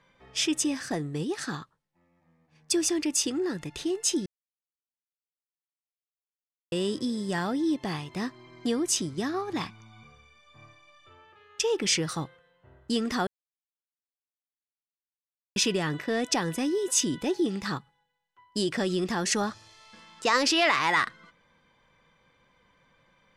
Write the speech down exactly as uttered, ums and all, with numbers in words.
世界很美好，就像这晴朗的天气。一摇一摆地扭起腰来。这个时候，樱桃是两颗长在一起的樱桃。一颗樱桃说：“僵尸来了。”